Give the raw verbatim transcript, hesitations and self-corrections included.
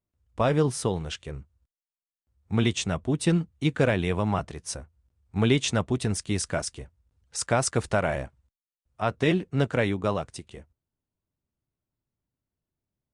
Павел Солнышкин. Млечно-Путин и королева-матрица. Млечно-путинские сказки. Сказка вторая. Отель на краю галактики.